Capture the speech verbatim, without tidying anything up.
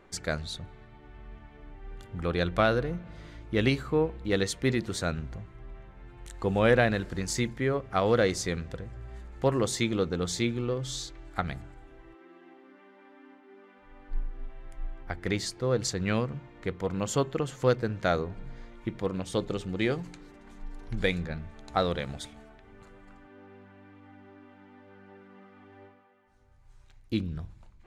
descanso. Gloria al Padre, y al Hijo, y al Espíritu Santo, como era en el principio, ahora y siempre, por los siglos de los siglos. Amén. A Cristo el Señor, que por nosotros fue tentado y por nosotros murió, vengan, adorémoslo. Himno.